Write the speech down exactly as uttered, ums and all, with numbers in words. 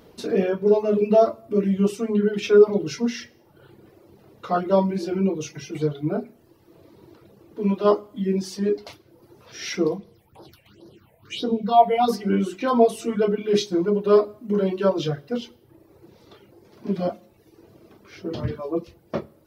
E, buralarında böyle yosun gibi bir şeyler oluşmuş. Kaygan bir zemin oluşmuş üzerinde. Bunu da yenisi şu. İşte bu daha beyaz gibi gözüküyor ama suyla birleştiğinde bu da bu rengi alacaktır. Bu da şöyle ayıralım.